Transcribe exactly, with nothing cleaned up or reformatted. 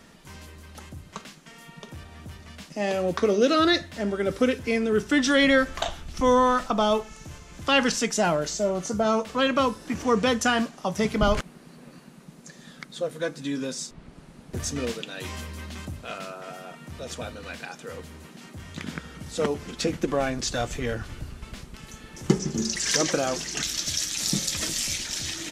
And we'll put a lid on it, and we're gonna put it in the refrigerator for about five or six hours. So it's about, right about before bedtime, I'll take him out. So I forgot to do this. It's the middle of the night. Uh, that's why I'm in my bathrobe. So we take the brine stuff here, dump it out.